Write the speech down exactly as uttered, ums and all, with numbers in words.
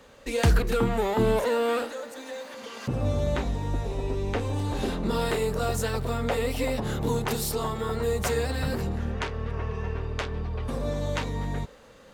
Ехать домой. В моих глазах помехи, будто сломанный телек.